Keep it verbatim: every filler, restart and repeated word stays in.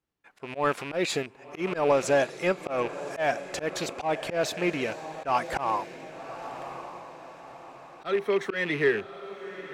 For more information, email us at info at texas podcast media dot com. Howdy folks, Randy here.